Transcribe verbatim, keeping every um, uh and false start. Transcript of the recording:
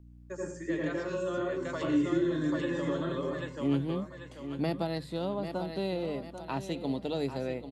Ujú. Me pareció bastante así como tú lo dices, de